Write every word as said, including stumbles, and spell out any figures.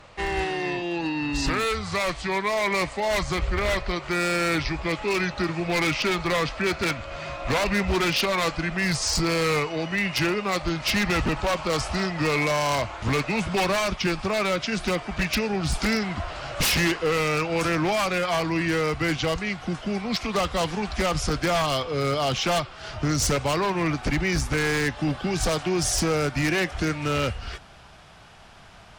Senzațională fază creată de jucătorii Târgu Mureșeni, dragi prieteni. Gabi Mureșan a trimis uh, o minge în adâncime pe partea stângă la Vlădus Morar, centrarea acestuia cu piciorul stâng și uh, o reluare a lui Benjamin Cucu. Nu știu dacă a vrut chiar să dea uh, așa, însă balonul trimis de Cucu s-a dus uh, direct în uh,